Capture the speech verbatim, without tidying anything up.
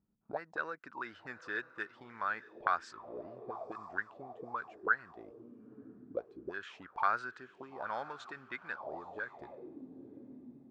I delicately hinted that he might possibly have been drinking too much brandy, but to this she positively and almost indignantly objected.